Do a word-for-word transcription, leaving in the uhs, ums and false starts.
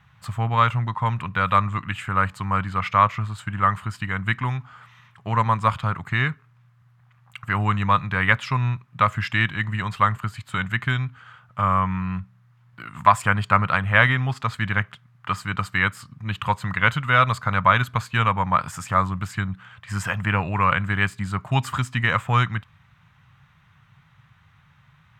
zur Vorbereitung bekommt und der dann wirklich vielleicht so mal dieser Startschuss ist für die langfristige Entwicklung. Oder man sagt halt, okay, wir holen jemanden, der jetzt schon dafür steht, irgendwie uns langfristig zu entwickeln, ähm, was ja nicht damit einhergehen muss, dass wir direkt, dass wir, dass wir jetzt nicht trotzdem gerettet werden. Das kann ja beides passieren, aber mal, es ist ja so ein bisschen dieses Entweder-Oder. Entweder jetzt dieser kurzfristige Erfolg mit